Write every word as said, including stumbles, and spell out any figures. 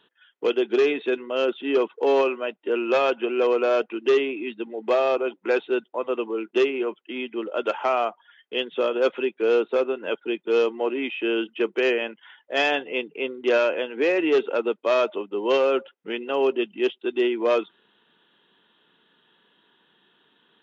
For the grace and mercy of Almighty Allah Jalla wala, today is the Mubarak, blessed, honorable day of Eid al-Adha in South Africa, Southern Africa, Mauritius, Japan, and in India and various other parts of the world. We know that yesterday was